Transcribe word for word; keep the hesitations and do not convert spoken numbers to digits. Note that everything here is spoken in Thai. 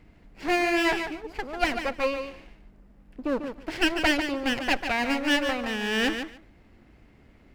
ฮ่าฉันอยากจะไปอยู่ข้างบางหิมะกับแกมากๆเลยนะ